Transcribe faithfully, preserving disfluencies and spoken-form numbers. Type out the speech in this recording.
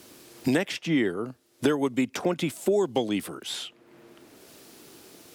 Next year, there would be twenty-four believers.